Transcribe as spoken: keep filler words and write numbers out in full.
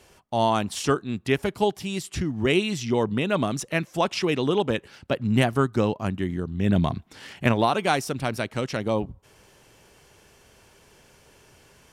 on certain difficulties to raise your minimums and fluctuate a little bit, but never go under your minimum. And a lot of guys, sometimes I coach, I go,